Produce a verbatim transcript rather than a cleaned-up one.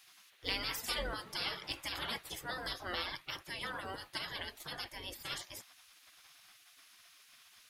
La nacelle moteur était relativement normale, accueillant le moteur et le train d'atterrissage respectivement.